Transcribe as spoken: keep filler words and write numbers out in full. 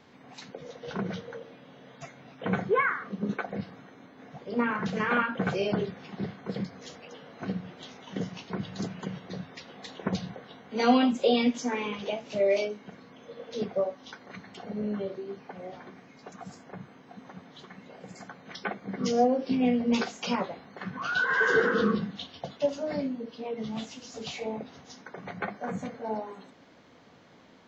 Yeah. Knock, knock, dude. No one's answering. I guess there is people. Maybe. We're looking in the next cabin. That's not even a cabin. That's just a shed. That's like a.